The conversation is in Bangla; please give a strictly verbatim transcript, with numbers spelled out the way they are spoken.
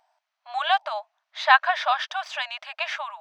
মূলত শাখা ষষ্ঠ শ্রেণী থেকে শুরু।